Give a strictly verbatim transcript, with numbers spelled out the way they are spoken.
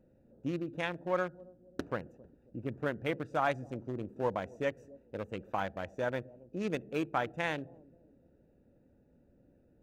D V camcorder, print. You can print paper sizes including four by six, it'll take five by seven, even eight by ten.